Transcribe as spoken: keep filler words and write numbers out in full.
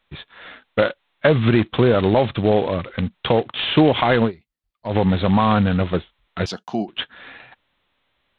but every player loved Walter and talked so highly of him as a man and of his, as a coach.